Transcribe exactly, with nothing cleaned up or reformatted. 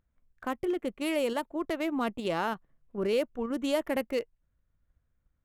கட்டிலுக்கு கீழ எல்லாம் கூட்டவே மாட்டியா? ஒரே புழுதியா கிடக்கு.